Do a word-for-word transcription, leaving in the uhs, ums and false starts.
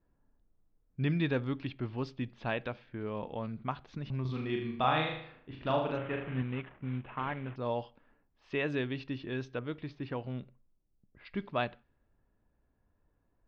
nimm dir da wirklich bewusst die Zeit dafür und mach das nicht nur so nebenbei. Ich glaube, dass jetzt in den nächsten Tagen das auch sehr, sehr wichtig ist, da wirklich sich auch ein Stück weit